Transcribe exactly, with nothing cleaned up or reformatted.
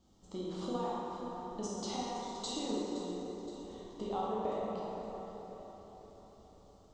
The flap is attached to the outer bag.